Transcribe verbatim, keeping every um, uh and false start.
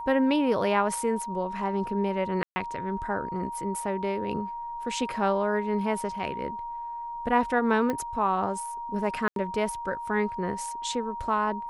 But immediately I was sensible of having committed an act of impertinence in so doing, for she colored and hesitated. But after a moment's pause, with a kind of desperate frankness, she replied,